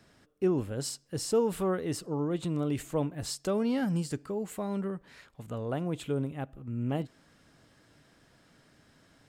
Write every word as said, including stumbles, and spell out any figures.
Ilves. Silver is originally from Estonia and he's the co-founder of the language learning app Magic.